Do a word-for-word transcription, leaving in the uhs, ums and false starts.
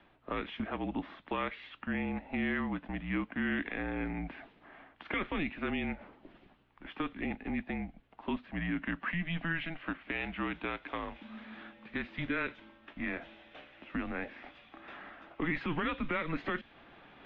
Uh, it should have a little splash screen here with mediocre, and it's kind of funny because, I mean, there still ain't anything close to mediocre. Preview version for Fandroid dot com. Do you guys see that? Yeah, it's real nice. Okay, so right off the bat, I'm going to start